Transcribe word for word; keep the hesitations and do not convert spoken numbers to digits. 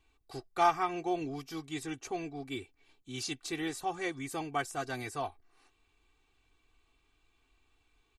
국가항공우주기술총국이 이십칠일 서해 위성발사장에서